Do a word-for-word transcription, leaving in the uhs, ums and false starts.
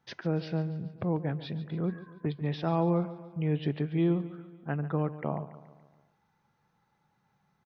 Discussion programs include Business Hour, News with a View, and God Talk.